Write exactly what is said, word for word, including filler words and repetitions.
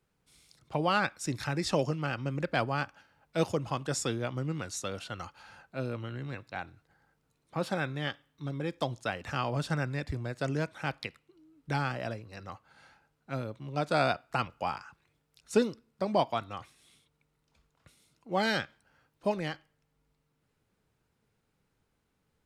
เพราะว่าสินค้าที่โชว์ขึ้นมามันไม่ได้แปลว่าเออคนพร้อมจะซื้อมันไม่เหมือนเซิร์ชเนาะเออมันไม่เหมือนกันเพราะฉะนั้นเนี่ยมันไม่ได้ตรงใจเท่าเพราะฉะนั้นเนี่ยถึงแม้จะเลือก target ได้อะไรอย่างเงี้ยเนาะเออมันก็จะต่ำกว่าซึ่งต้องบอกก่อนเนาะว่าพวกเนี้ย